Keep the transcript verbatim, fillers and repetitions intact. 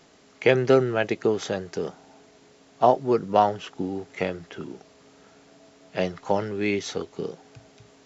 Camden Medical Centre, Outward Bound School Camp two and Conway Circle.